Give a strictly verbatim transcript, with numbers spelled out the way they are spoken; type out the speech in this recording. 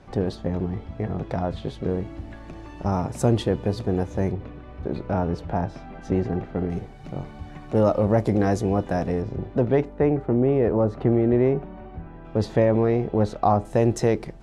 to his family. You know, God's just really, uh, sonship has been a thing this, uh, this past season for me. So really recognizing what that is. The big thing for me, it was community, was family, was authentic